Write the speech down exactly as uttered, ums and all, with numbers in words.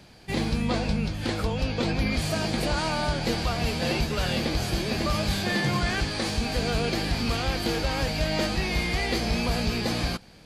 มันคงต้องมีสักทางจะไปได้ไกลสู่ต่อชีวิตเกิดมาเธอได้แค่นี้มัน